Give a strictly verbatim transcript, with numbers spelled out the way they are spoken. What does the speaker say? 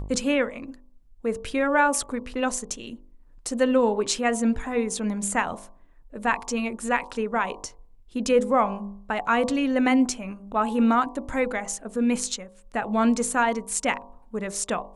adhering, with puerile scrupulosity, to the law which he has imposed on himself of acting exactly right, he did wrong by idly lamenting while he marked the progress of a mischief that one decided step would have stopped.